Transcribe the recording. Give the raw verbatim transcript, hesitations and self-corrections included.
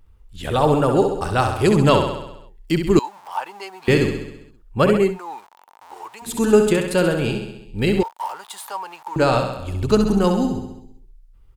ఎలా ఉన్నావో అలాగే ఉన్నావు. ఇప్పుడు మారిందేమీ లేదు. మరి నిన్ను బోర్డింగ్ స్కూల్లో చేర్చాలని మేము ఆలోచిస్తామని కూడా ఎందుకు అనుకున్నావు?